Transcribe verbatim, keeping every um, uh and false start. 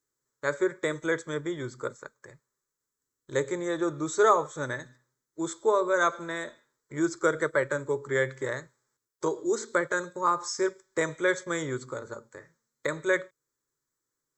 या फिर टेम्पलेट्स में भी यूज कर सकते हैं। लेकिन ये जो दूसरा ऑप्शन है उसको अगर आपने यूज करके पैटर्न को क्रिएट किया है तो उस पैटर्न को आप सिर्फ टेम्पलेट्स में ही यूज कर सकते हैं। टेम्पलेट